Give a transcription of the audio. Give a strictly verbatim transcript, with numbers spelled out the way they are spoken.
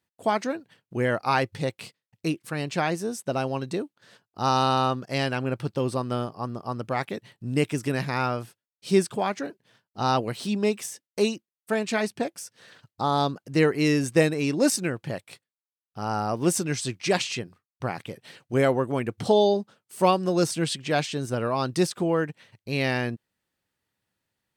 quadrant where I pick eight franchises that I want to do. Um, and I'm going to put those on the, on the, on the bracket. Nick is going to have his quadrant, uh, where he makes eight franchise picks. Um, there is then a listener pick, uh, listener suggestion bracket where we're going to pull from the listener suggestions that are on Discord and